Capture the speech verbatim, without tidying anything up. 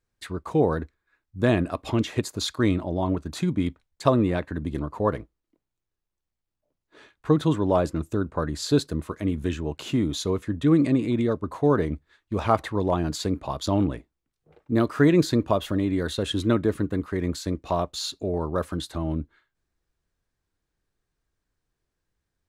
to record, then a punch hits the screen along with the two beep, telling the actor to begin recording. Pro Tools relies on a third-party system for any visual cues, so if you're doing any A D R recording, you'll have to rely on sync pops only. Now, creating sync pops for an A D R session is no different than creating sync pops or reference tone